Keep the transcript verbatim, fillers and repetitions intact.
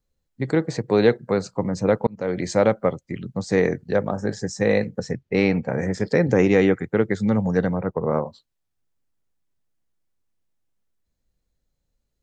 Yo creo que se podría pues comenzar a contabilizar a partir, no sé, ya más del sesenta, setenta, desde setenta diría yo, que creo que es uno de los mundiales más recordados.